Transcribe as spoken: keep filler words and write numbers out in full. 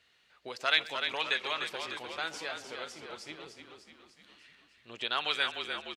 o estar en control de todas nuestras circunstancias, pero es imposible. Nos llenamos de,